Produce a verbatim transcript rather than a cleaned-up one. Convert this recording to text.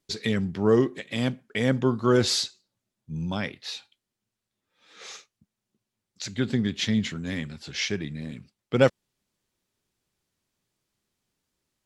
ambro- am- ambergris mite. It's a good thing they changed her name. That's a shitty name. But